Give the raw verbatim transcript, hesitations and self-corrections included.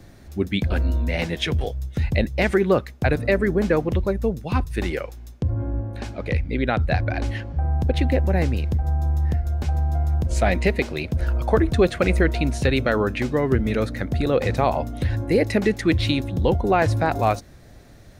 would be unmanageable, and every look out of every window would look like the W A P video. Okay, maybe not that bad, but you get what I mean. Scientifically, according to a twenty thirteen study by Rodrigo Ramirez Campillo et al., they attempted to achieve localized fat loss